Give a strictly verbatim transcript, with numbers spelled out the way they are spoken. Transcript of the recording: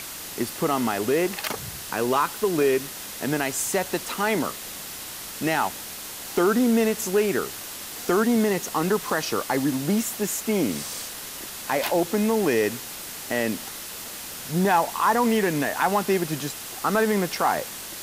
is put on my lid, I lock the lid, and then I set the timer. Now, thirty minutes later, thirty minutes under pressure, I release the steam, I open the lid, and now I don't need a knife. I want David to just, I'm not even gonna try it.